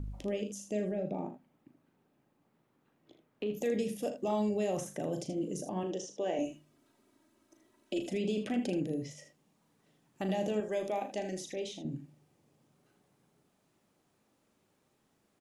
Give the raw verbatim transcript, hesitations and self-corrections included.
operates their robot. A thirty-foot-long whale skeleton is on display. A three D printing booth. Another robot demonstration.